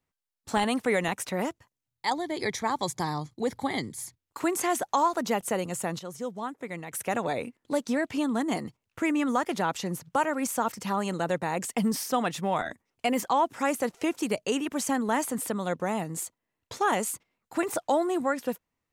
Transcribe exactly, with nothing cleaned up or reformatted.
Planning for your next trip? Elevate your travel style with Quince. Quince has all the jet-setting essentials you'll want for your next getaway, like European linen, premium luggage options, buttery soft Italian leather bags, and so much more. And is all priced at fifty to eighty percent less than similar brands. Plus, Quince only works with